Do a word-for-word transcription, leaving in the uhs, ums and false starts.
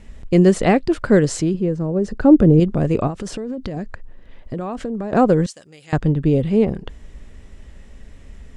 In this act of courtesy, he is always accompanied by the officer of the deck, and often by others that may happen to be at hand.